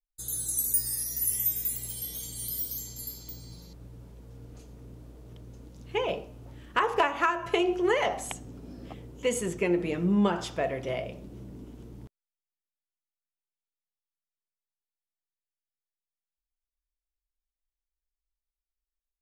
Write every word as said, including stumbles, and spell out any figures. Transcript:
Hey, I've got hot pink lips. This is going to be a much better day.